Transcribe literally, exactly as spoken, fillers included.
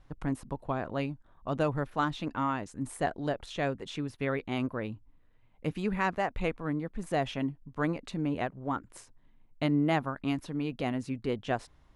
the principal quietly, although her flashing eyes and set lips showed that she was very angry. "If you have that paper in your possession, bring it to me at once, and never answer me again as you did just